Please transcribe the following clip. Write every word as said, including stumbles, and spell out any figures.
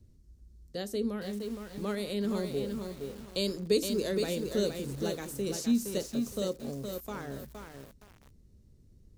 Did I say Martin? Did I say Martin? Martin and a homeboy. And basically and everybody basically in the club, because like I said, like she set the club on fire. fire.